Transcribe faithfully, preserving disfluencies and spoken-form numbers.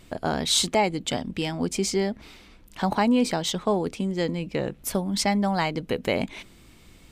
呃时代的转变。我其实很怀念小时候，我听着那个从山东来的北北，